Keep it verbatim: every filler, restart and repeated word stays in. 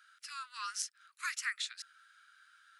till I was quite anxious.